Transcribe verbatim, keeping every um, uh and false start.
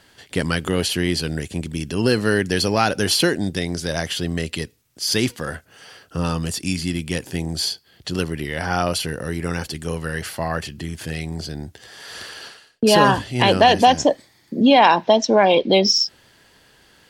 get my groceries and it can be delivered. There's a lot of, there's certain things that actually make it safer. Um, it's easy to get things delivered to your house, or, or you don't have to go very far to do things. And yeah, so, you know, I, that, that's, that. a, yeah, that's right. There's,